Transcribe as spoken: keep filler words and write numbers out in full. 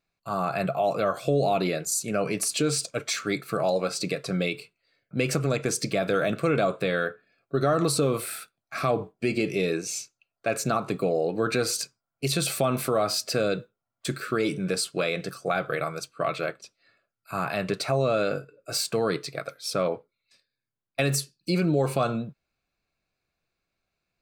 uh, and all our whole audience. You know, it's just a treat for all of us to get to make make something like this together and put it out there, regardless of how big it is. That's not the goal. We're just it's just fun for us to to create in this way and to collaborate on this project uh, and to tell a, a story together. So, and it's even more fun